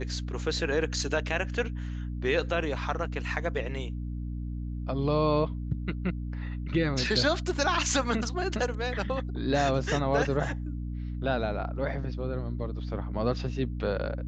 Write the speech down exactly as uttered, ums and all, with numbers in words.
إكس. بروفيسور إيريكس ده كاركتر بيقدر يحرك الحاجة بعينيه. الله جامد ده. شفت طلع احسن من سبايدر مان اهو. لا بس انا برضه روح لا لا لا روحي في سبايدر مان برضه بصراحه، ما اقدرش اسيب